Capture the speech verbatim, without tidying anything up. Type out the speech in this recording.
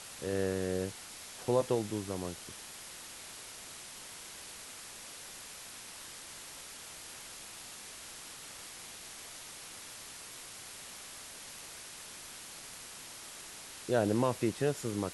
Ee, Polat olduğu zamanki. Yani mafya içine sızmak.